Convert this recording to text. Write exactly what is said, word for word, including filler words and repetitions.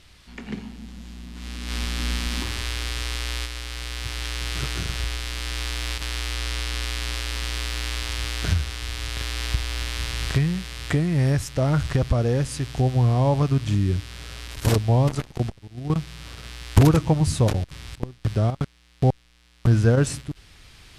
Quem, quem é esta que aparece como a alva do dia, formosa como a lua, pura como o sol, formidável como um exército